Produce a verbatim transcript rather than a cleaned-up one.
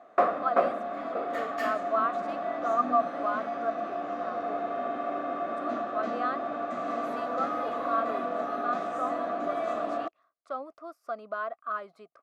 college एउटा वार्षिक tug of war प्रतियोगिता हो जुन हल्यान्ड मिसिगनको कालो भूमिमा श्रम दिवसपछि चौथो शनिबार आयोजित